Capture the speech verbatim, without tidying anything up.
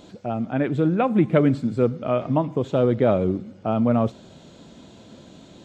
Um, and it was a lovely coincidence a, a month or so ago um, when I was